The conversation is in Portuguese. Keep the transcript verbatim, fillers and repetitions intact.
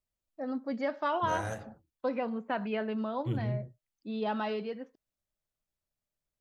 Eu não podia falar, Ah, porque eu não sabia alemão, né? uhum. E a maioria das